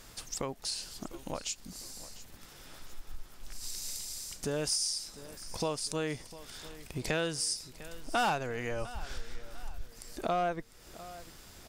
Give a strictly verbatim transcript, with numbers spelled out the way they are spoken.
folks, watch this closely because ah, there we go. Uh, the